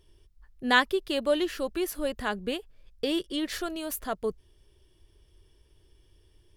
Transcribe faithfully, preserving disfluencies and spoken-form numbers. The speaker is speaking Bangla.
নাকি কেবলই শোপিস হয়ে থাকবে এই ঈর্ষণীয় স্থাপত্য?